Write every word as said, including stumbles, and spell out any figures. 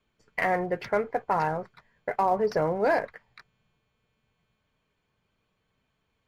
and the trumpet files were all his own work.